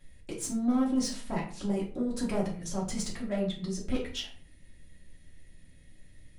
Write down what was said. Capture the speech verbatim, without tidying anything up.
Its marvellous effects lay all together in its artistic arrangement as a picture.